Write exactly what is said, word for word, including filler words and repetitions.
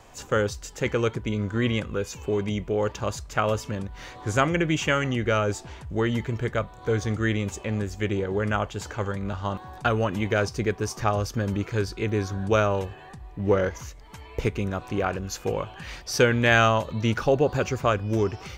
First, take a look at the ingredient list for the Boar Tusk Talisman, because I'm going to be showing you guys where you can pick up those ingredients in this video. We're not just covering the hunt. I want you guys to get this talisman because it is well worth picking up the items for. So now, the Cobalt Petrified Wood